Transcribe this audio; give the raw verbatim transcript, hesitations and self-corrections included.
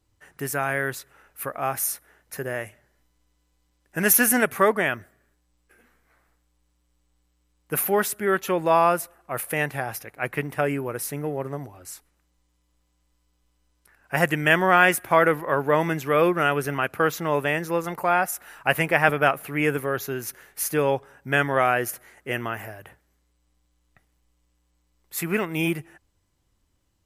desires for us today. And this isn't a program. The four spiritual laws are fantastic. I couldn't tell you what a single one of them was. I had to memorize part of our Romans Road when I was in my personal evangelism class. I think I have about three of the verses still memorized in my head. See, we don't need